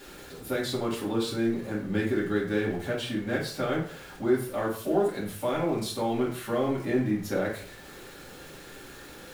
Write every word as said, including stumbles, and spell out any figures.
Thanks so much for listening, and make it a great day. We'll catch you next time with our fourth and final installment from Indie Tech.